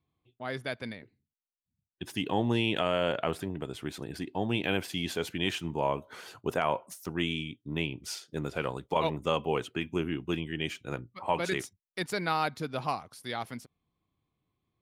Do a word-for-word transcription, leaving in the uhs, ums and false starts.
Why is that the name? It's the only, uh, I was thinking about this recently, it's the only N F C East S B Nation blog without three names in the title, like blogging oh. the boys, Big Blue, Bleeding Green Nation, and then but, Hog but Save. It's, it's a nod to the Hogs, the offensive.